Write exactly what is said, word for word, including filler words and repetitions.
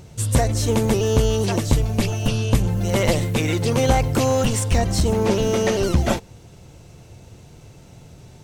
Touching me, touching me, yeah. It do me like good, he's catching me.